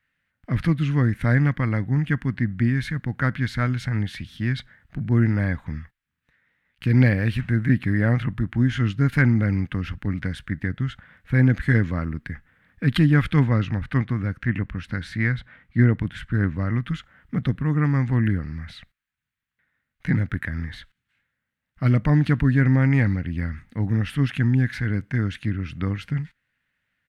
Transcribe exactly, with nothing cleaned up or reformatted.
Αυτό τους βοηθάει να απαλλαγούν και από την πίεση από κάποιες άλλες ανησυχίες που μπορεί να έχουν. Και ναι, έχετε δίκιο, οι άνθρωποι που ίσως δεν θα μένουν τόσο πολύ τα σπίτια τους θα είναι πιο ευάλωτοι. Ε, και γι' αυτό βάζουμε αυτόν το δακτύλιο προστασίας γύρω από τους πιο ευάλωτους με το πρόγραμμα εμβολίων μας. Τι να πει κανείς. Αλλά πάμε και από Γερμανία μεριά. Ο γνωστός και μη εξαιρεταίος κύριος Ντόρστεν